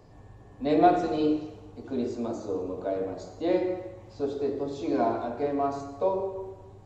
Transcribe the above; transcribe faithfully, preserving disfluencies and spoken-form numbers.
年末にクリスマスを迎えまして、そして年が明けますと